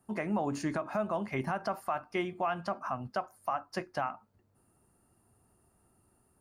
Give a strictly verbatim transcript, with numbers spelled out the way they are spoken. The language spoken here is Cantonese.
警務處及香港其他執法機關執行執法職責